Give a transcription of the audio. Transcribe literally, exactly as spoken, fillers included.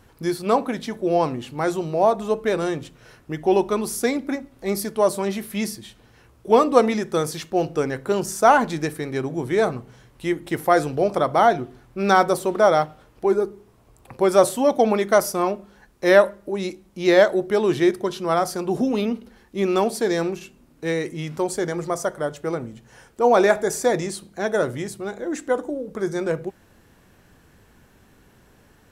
Isso, não critico homens, mas o modus operandi, me colocando sempre em situações difíceis. Quando a militância espontânea cansar de defender o governo, que, que faz um bom trabalho, nada sobrará, pois a, pois a sua comunicação é o, e é o pelo jeito continuará sendo ruim e não seremos, é, e então seremos massacrados pela mídia. Então o alerta é seríssimo, é gravíssimo, né? Eu espero que o presidente da República